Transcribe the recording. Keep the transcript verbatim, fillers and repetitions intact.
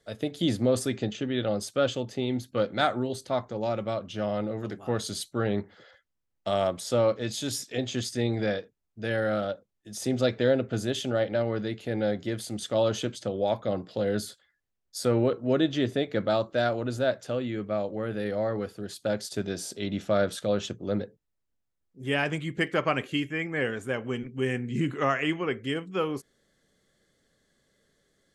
I think he's mostly contributed on special teams, but Matt Rule's talked a lot about John over the wow. course of spring. Um, so it's just interesting that they're, uh, it seems like they're in a position right now where they can uh, give some scholarships to walk-on players. So what, what did you think about that? What does that tell you about where they are with respects to this eighty-five scholarship limit? Yeah, I think you picked up on a key thing there, is that when, when you are able to give those